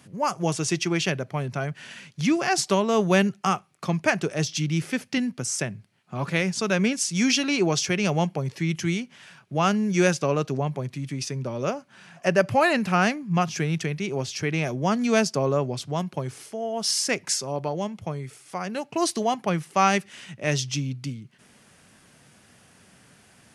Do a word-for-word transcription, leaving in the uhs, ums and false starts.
what was the situation at that point in time? U S dollar went up compared to S G D fifteen percent. Okay, so that means usually it was trading at one point three three, one U S dollar to one point three three Sing dollar. At that point in time, March twenty twenty, it was trading at one U S dollar was one point four six or about one point five, no, close to one point five S G D.